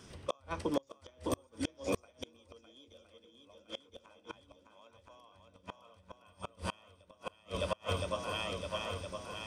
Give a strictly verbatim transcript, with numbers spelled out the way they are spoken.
ก็ถ้าคุณมองสนใจตัวเรื่องสงสัยที่มีตัวนี้เดี๋ยวนี้เดี๋ยวนี้เดี๋ยวให้ของหมอแล้วก็แล้วก็แล้วก็ให้แล้วก็ให้แล้วก็ให้แล้วก็ให้แล้วก็ให้